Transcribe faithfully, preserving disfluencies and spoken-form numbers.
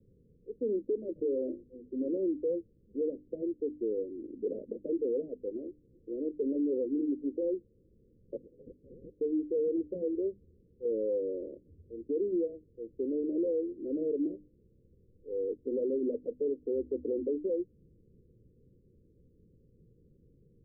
Este es un tema que en su momento dio bastante, que, bastante debate, ¿no? En el momento, en el año dos mil dieciséis, se hizo Buenos Aires, eh, en teoría, gestionó una ley, una norma, eh, que es la ley la catorce mil ochocientos treinta y seis,